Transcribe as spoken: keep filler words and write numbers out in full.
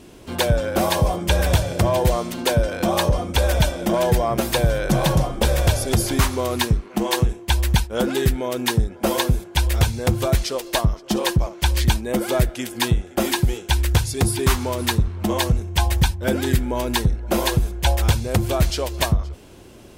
bad. Oh, I'm bad. Oh, I'm bad. Oh, I'm bad. Oh, I'm bad. Oh, I'm bad. Since morning, morning, early morning, morning. I never chop am, chop am. She never give me, give me. Since morning, morning, early morning, morning. I never chop am.